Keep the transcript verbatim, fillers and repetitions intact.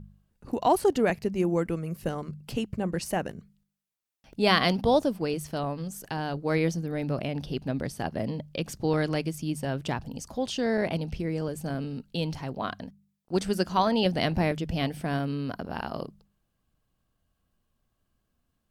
who also directed the award-winning film Cape Number Seven. Yeah, and both of Wei's films, uh, Warriors of the Rainbow and Cape Number Seven, explore legacies of Japanese culture and imperialism in Taiwan, which was a colony of the Empire of Japan from about